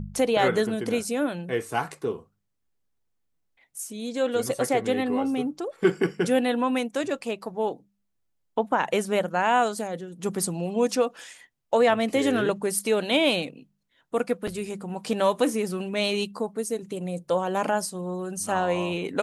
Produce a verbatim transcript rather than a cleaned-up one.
Sería Pero no tiene nada. desnutrición. Exacto. Sí, yo lo Yo no sé. sé O a sea, qué me yo en el dedico a esto. momento, yo en el momento, yo quedé como, opa, es verdad. O sea, yo, yo peso mucho. Ok. Obviamente yo no lo cuestioné, porque pues yo dije como que no, pues si es un médico, pues él tiene toda la razón, No. sabe